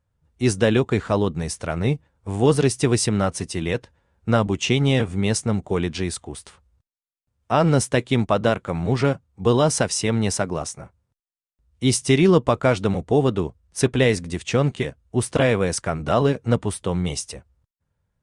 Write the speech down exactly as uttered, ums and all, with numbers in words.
из далекой холодной страны в возрасте восемнадцати лет на обучение в местном колледже искусств. Анна с таким подарком мужа была совсем не согласна. Истерила по каждому поводу, цепляясь к девчонке, устраивая скандалы на пустом месте.